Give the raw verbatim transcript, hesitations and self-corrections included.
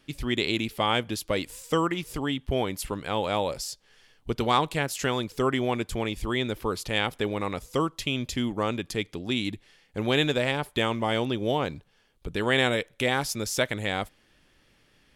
eighty-three to eighty-five, despite thirty-three points from El Ellis. With the Wildcats trailing thirty-one to twenty-three in the first half, they went on a thirteen two run to take the lead and went into the half down by only one. But they ran out of gas in the second half.